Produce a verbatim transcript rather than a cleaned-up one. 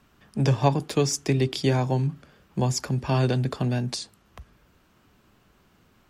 The Hortus Deliciarum was compiled in the convent.